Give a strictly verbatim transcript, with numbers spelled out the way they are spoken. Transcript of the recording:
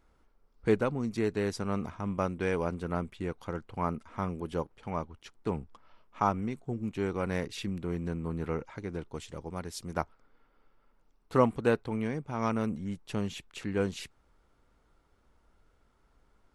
회담 의지에 대해서는 한반도의 완전한 비핵화를 통한 항구적 평화 구축 등 한미 공조에 관해 심도 있는 논의를 하게 될 것이라고 말했습니다. 트럼프 대통령의 방한은 이천십칠 년